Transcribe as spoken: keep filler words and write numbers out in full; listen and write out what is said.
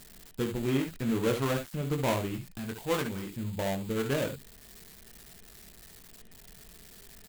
They believed in the resurrection of the body and accordingly embalmed their dead.